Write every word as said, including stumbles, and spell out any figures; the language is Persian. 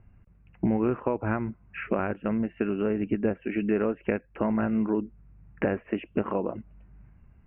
موقع خواب هم شوهر جان مثل روزهای دیگه دستشو دراز کرد تا من رو دستش بخوابم.